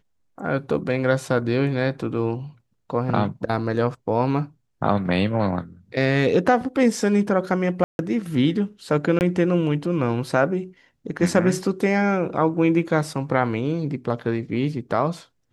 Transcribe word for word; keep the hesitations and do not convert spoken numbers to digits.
Ah, eu tô bem, graças a Deus, né? Tudo correndo Ah, da melhor forma. amém, mano. É, eu tava pensando em trocar minha placa de vídeo, só que eu não entendo muito não, sabe? Eu queria saber se Uhum. tu tem a- alguma indicação pra mim de placa de vídeo e tal.